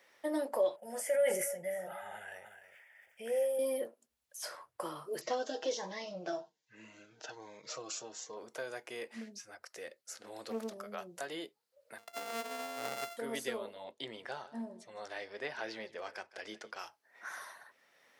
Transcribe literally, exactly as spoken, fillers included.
え、なんか面白いですね。はい。えー、そっか、歌うだけじゃないんだ。うん、多分そうそうそう、歌うだけじゃなくて、その朗読とかがあったり、なんかミュージックビデオの意味がそのライブで初めて分かったりとか。